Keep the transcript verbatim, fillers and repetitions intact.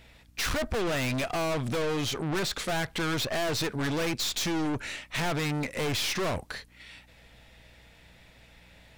tripling of those risk factors as it relates to having a stroke.